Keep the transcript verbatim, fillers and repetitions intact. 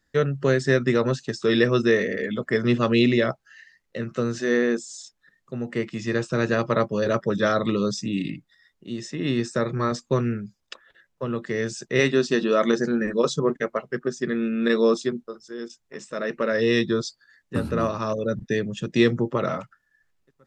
puede ser, digamos, que estoy lejos de lo que es mi familia, entonces como que quisiera estar allá para poder apoyarlos y, y sí, estar más con, con lo que es ellos y ayudarles en el negocio, porque aparte pues tienen un negocio, entonces estar ahí para ellos, ya han Ujú. trabajado durante mucho tiempo